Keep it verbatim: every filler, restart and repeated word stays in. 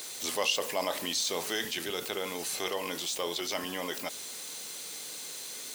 zwłaszcza w planach miejscowych, gdzie wiele terenów rolnych zostało zamienionych na